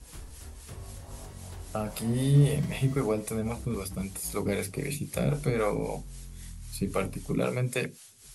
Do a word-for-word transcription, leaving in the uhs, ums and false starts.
Aquí en México igual tenemos pues bastantes lugares que visitar, pero sí particularmente